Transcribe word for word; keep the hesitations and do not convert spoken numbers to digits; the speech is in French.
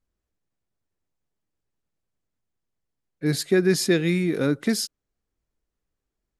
Est-ce qu'il y a des séries, euh, qu'est-ce